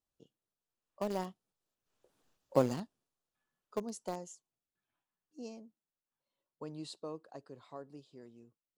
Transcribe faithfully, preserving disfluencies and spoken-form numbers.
Hola, hola, ¿cómo estás? Bien. When you spoke, I could hardly hear you.